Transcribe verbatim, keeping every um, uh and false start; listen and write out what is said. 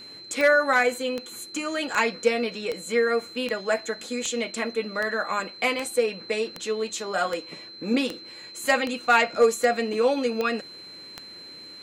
terrorizing, stealing identity at Zero Feet, electrocution, attempted murder on N S A bait, Julie Chialelli. Me, seventy-five oh seven, the only one